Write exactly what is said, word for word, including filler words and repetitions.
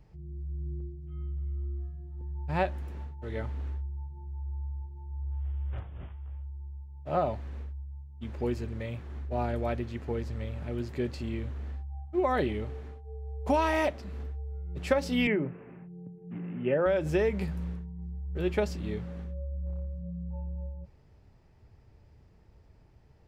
That? There we go. Oh. You poisoned me. Why? Why did you poison me? I was good to you. Who are you? Quiet! I trusted you. Yara Zig? Really trusted you.